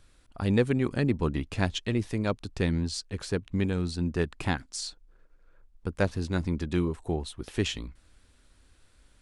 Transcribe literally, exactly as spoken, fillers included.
I never knew anybody catch anything up the Thames except minnows and dead cats. But that has nothing to do, of course, with fishing.